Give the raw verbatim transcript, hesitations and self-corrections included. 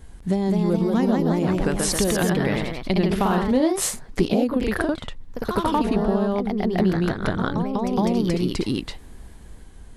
Then you would light a lamp that stood under it, and in five minutes, the egg would be cooked, the coffee boiled, and the meat done, all ready to eat.